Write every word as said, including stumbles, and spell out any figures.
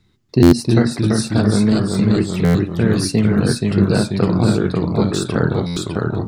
These turtles have amazing musculature very similar to that of other large turtles.